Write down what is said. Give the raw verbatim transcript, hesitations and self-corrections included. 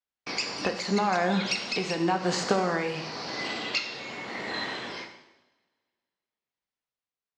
But tomorrow is another story.